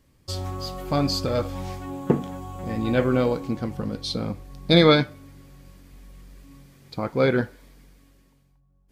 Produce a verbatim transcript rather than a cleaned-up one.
It's fun stuff, and you never know what can come from it. So anyway, talk later.